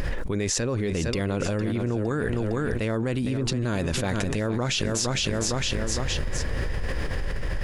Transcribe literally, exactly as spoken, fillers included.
When they settle here, they, they dare not utter even a word. A word. They are ready they even to deny the fact that they are Russians. They are Russians. They are Russians.